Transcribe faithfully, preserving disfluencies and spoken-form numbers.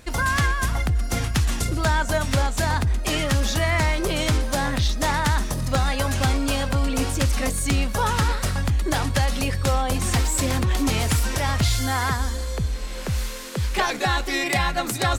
Глаза в глаза, и уже не важно вдвоем по небу лететь красиво. Нам так легко и совсем не страшно. Когда ты рядом, звезды